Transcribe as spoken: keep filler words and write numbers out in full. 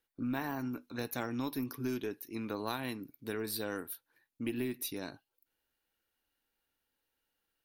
Men that are not included in the line the reserve, militia.